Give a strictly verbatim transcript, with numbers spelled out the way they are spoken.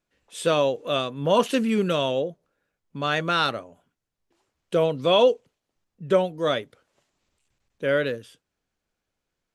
So uh, most of you know my motto: don't vote, don't gripe. There it is.